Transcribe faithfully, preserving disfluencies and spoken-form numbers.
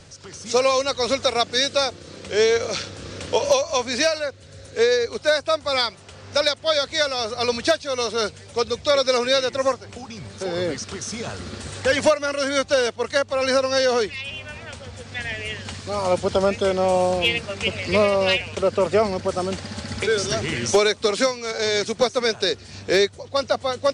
Solo una consulta rapidita. Eh, o, o, oficiales, eh, ustedes están para darle apoyo aquí a los, a los muchachos, los eh, conductores de las unidades de transporte. Un informe eh. especial. ¿Qué informes han recibido ustedes? ¿Por qué se paralizaron ellos hoy? Ahí vamos a consultar a ver. No, supuestamente no. No, por extorsión, supuestamente. Sí, por extorsión, eh, supuestamente. Eh, ¿cuántas, cuántas